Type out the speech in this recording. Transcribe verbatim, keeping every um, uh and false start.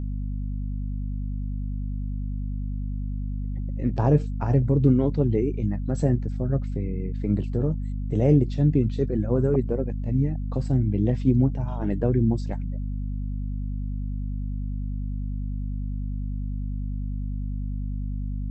انت عارف عارف برضو النقطة اللي ايه، انك مثلا تتفرج في في انجلترا، تلاقي التشامبيونشيب اللي هو دوري الدرجة التانية، قسما بالله فيه متعة عن الدوري المصري عندنا.